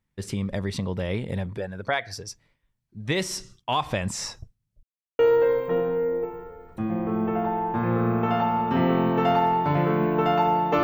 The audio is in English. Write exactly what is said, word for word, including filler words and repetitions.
this team every single day and have been to the practices. This offense.